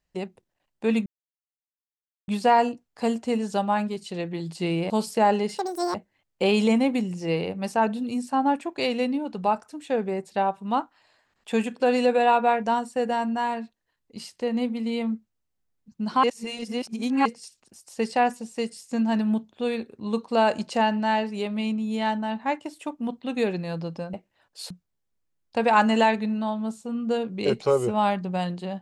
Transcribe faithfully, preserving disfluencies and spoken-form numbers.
böyle güzel, kaliteli zaman geçirebileceği, sosyalleşebileceği, eğlenebileceği. Mesela dün insanlar çok eğleniyordu. Baktım şöyle bir etrafıma. Çocuklarıyla beraber dans edenler, işte ne bileyim, hangisi İngiliz seçerse seçsin hani mutlulukla içenler, yemeğini yiyenler, herkes çok mutlu görünüyordu dün. Tabii anneler gününün olmasının da bir E etkisi tabii. vardı bence.